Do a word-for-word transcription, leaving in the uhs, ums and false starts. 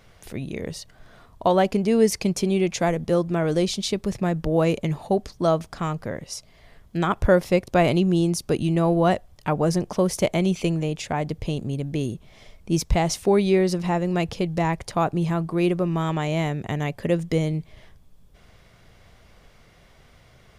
for years. All I can do is continue to try to build my relationship with my boy and hope love conquers. I'm not perfect by any means, but you know what? I wasn't close to anything they tried to paint me to be. These past four years of having my kid back taught me how great of a mom I am, and I could have been